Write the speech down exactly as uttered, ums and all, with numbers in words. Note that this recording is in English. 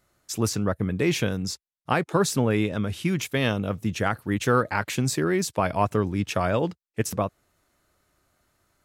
listen recommendations, I personally am a huge fan of the Jack Reacher action series by author Lee Child. It's about